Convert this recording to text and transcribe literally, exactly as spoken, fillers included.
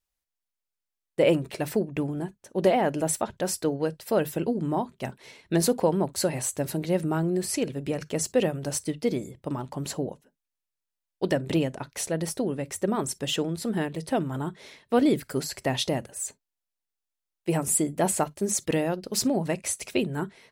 Det enkla fordonet och det ädla svarta stoet förföll omaka, men så kom också hästen från grev Magnus Silverbjälkes berömda stuteri på Malcolmshov. Och den bredaxlade storväxte mansperson som höll i tömmarna var livkusk där städes. Vid hans sida satt en spröd och småväxt kvinna